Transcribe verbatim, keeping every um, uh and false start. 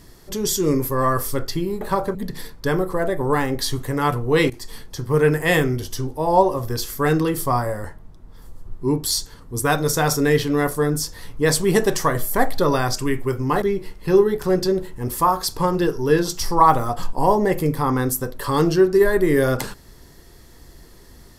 Too soon for our fatigue-hucked Democratic ranks who cannot wait to put an end to all of this friendly fire. Oops, was that an assassination reference? Yes, we hit the trifecta last week with mighty Hillary Clinton and Fox pundit Liz Trotta all making comments that conjured the idea